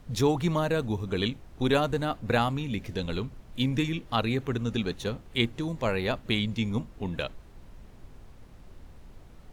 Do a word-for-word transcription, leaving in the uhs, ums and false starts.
ജോഗിമാര ഗുഹകളിൽ പുരാതന ബ്രാഹ്മി ലിഖിതങ്ങളും ഇന്ത്യയിൽ അറിയപ്പെടുന്നതിൽ വച്ച് ഏറ്റവും പഴയ പെയിന്റിംഗും ഉണ്ട്.